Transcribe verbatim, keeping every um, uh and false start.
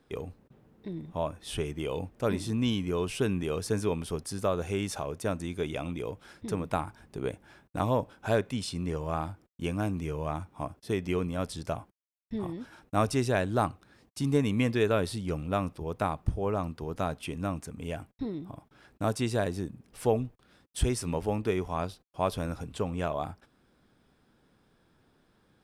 流，嗯，哦，水流到底是逆流、顺流，甚至我们所知道的黑潮这样子一个洋流这么大，嗯、对不对？然后还有地形流啊、沿岸流啊，哦、所以流你要知道。嗯，然后接下来浪，今天你面对的到底是涌浪多大、波浪多大、卷浪怎么样？嗯，好，然后接下来是风，吹什么风对于划划船很重要啊。